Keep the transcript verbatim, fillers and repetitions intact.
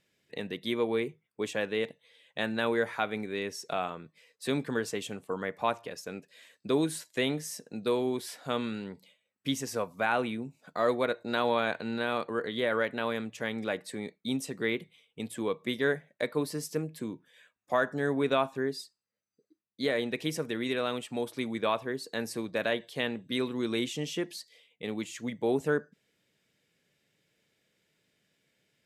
in the giveaway, which I did. And now we're having this um, Zoom conversation for my podcast. And those things, those um, pieces of value are what now, uh, now, yeah, right now I'm trying like to integrate into a bigger ecosystem to partner with authors. Yeah, in the case of the Reader Lounge, mostly with authors. And so that I can build relationships in which we both are